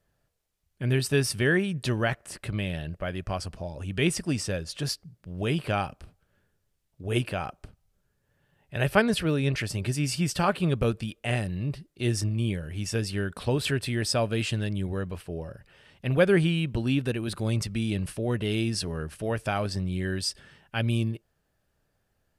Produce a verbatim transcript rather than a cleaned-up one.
And there's this very direct command by the Apostle Paul. He basically says, just wake up, wake up. And I find this really interesting because he's, he's talking about the end is near. He says you're closer to your salvation than you were before. And whether he believed that it was going to be in four days or four thousand years, I mean,